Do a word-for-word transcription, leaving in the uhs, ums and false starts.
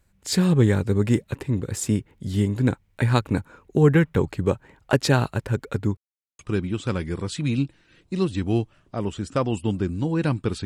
ꯆꯥꯕ ꯌꯥꯗꯕꯒꯤ ꯑꯊꯤꯡꯕ ꯑꯁꯤ ꯌꯦꯡꯗꯨꯅ ꯑꯩꯍꯥꯛꯅ ꯑꯣꯔꯗꯔ ꯇꯧꯈꯤꯕ ꯑꯆꯥ-ꯑꯊꯛ ꯑꯗꯨ